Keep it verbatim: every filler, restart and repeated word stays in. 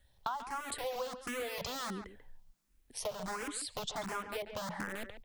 "I come to await you indeed," said a voice which had not yet been heard.